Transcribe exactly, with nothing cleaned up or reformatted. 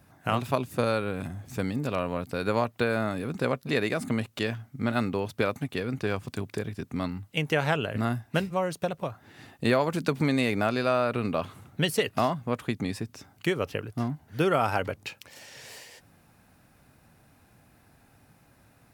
Ja. I alla fall för, för min del har det varit det. Det har varit, jag vet inte, jag har varit ledig ganska mycket, men ändå spelat mycket. Jag vet inte hur jag har fått ihop det riktigt. Men... Inte jag heller. Nej. Men vad har du spelat på? Jag har varit ute på min egna lilla runda. Mysigt? Ja, det har varit skitmysigt. Gud vad trevligt. Ja. Du då, Herbert?